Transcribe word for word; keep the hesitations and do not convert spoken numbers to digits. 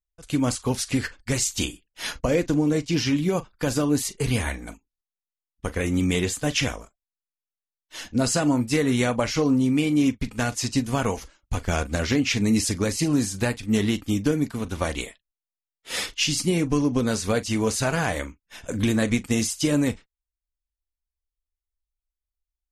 московских гостей, поэтому найти жилье казалось реальным. По крайней мере, сначала. На самом деле я обошел не менее пятнадцати дворов, пока одна женщина не согласилась сдать мне летний домик во дворе. Честнее было бы назвать его сараем. Глинобитные стены